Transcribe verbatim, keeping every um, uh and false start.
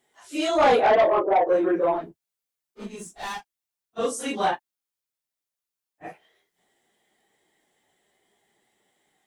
I feel like I don't want that labor going. He's mostly black.